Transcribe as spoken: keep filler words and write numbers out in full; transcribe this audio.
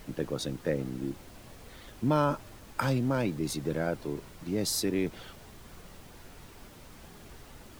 Tante cosa intendi. Ma hai mai desiderato di essere